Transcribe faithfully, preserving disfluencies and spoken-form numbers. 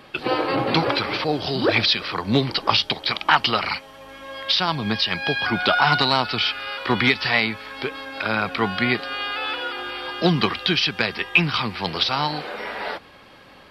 Dokter Vogel heeft zich vermomd als dokter Adler. Samen met zijn popgroep de Aderlaters probeert hij... Be, uh, probeert... Ondertussen bij de ingang van de zaal...